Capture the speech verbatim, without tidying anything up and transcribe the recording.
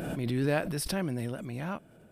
me do that this time, and they let me out.